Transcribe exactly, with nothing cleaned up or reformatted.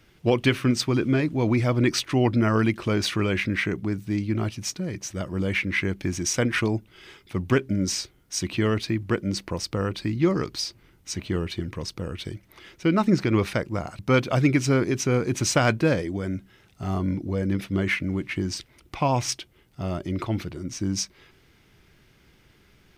What difference will it make? Well, we have an extraordinarily close relationship with the United States. That relationship is essential for Britain's security, Britain's prosperity, Europe's security and prosperity. So nothing's going to affect that. But I think it's a it's a it's a sad day when um, when information which is passed uh, in confidence is